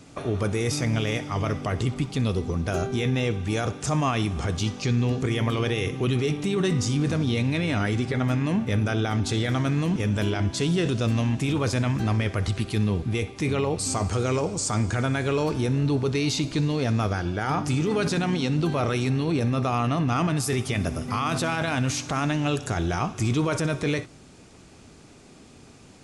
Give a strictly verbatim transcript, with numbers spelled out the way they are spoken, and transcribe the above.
ഉപദേശങ്ങളെ അവർ പഠിപ്പിക്കുന്നതുകൊണ്ട് എന്നെ വ്യർത്ഥമായി ഭജിക്കുന്നു. പ്രിയമുള്ളവരെ, ഒരു വ്യക്തിയുടെ ജീവിതം എങ്ങനെ ആയിരിക്കണമെന്നും എന്തെല്ലാം ചെയ്യണമെന്നും എന്തെല്ലാം ചെയ്യരുതെന്നും തിരുവചനം നമ്മെ പഠിപ്പിക്കുന്നു. വ്യക്തികളോ സഭകളോ സംഘടനകളോ എന്തുപദേശിക്കുന്നു എന്നതല്ല, തിരുവചനം എന്തു പറയുന്നു എന്നതാണ് നാം അനുസരിക്കേണ്ടത്. ആചാര അനുഷ്ഠാനങ്ങൾക്കല്ല, തിരുവചനത്തിലെ